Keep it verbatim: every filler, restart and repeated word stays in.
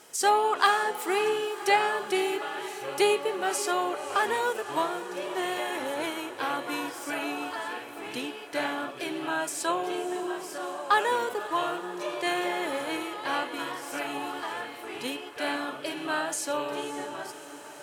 Soul, I'm free down deep, deep in my soul. I know that one day I'll be free. Deep down in my soul, I know that one day I'll be free. Deep down in my soul.